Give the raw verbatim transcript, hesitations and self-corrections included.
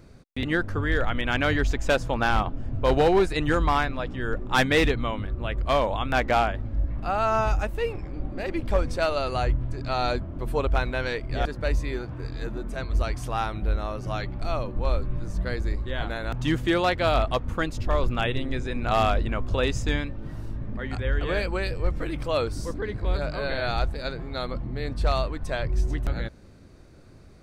In your career, I mean, I know you're successful now, but what was in your mind like your I made it moment? Like, oh, I'm that guy. Uh, I think maybe Coachella, like uh, before the pandemic, yeah. just basically the, the tent was like slammed, and I was like, oh, whoa, this is crazy. Yeah. And then, uh, do you feel like a, a Prince Charles Knighting is in uh, you know play soon? Are you there yet? We're, we're, we're pretty close. We're pretty close. Yeah, okay. yeah I think I, you know, me and Charles we text. We okay.